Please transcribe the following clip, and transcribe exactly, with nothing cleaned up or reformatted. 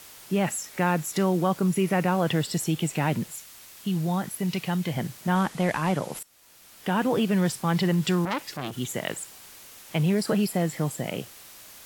Yes, God still welcomes these idolaters to seek his guidance. He wants them to come to him, not their idols. God will even respond to them directly, he says. And here's what he says he'll say.